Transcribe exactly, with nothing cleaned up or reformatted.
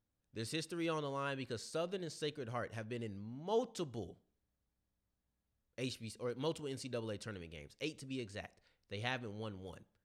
There's history on the line because Southern and Sacred Heart have been in multiple H B C or multiple N C double A tournament games, eight to be exact. They haven't won one.